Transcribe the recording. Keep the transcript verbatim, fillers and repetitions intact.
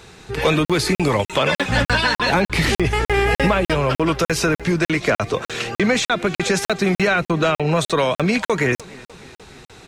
quando due si ingroppano. Anche mai io non ho voluto essere più delicato. Il mashup che ci è stato inviato da un nostro amico che